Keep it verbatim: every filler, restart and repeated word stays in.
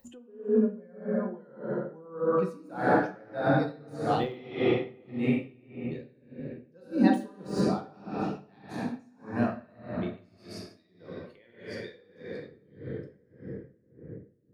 Still live in America where, because he's Irish, right? I'm getting Scottish. Nate. Yeah. Doesn't he have sort of a Scottish accent? Or no? I mean, he's just, you know, cannabis.